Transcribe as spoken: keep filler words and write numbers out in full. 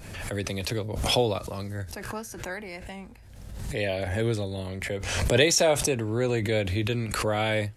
everything. It took a whole lot longer. It took close to thirty, I think. Yeah, it was a long trip. But Asaph did really good. He didn't cry.